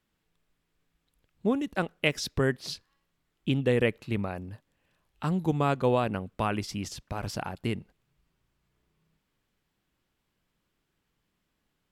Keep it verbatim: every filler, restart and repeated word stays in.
Ngunit ang experts, indirectly man, ang gumagawa ng policies para sa atin.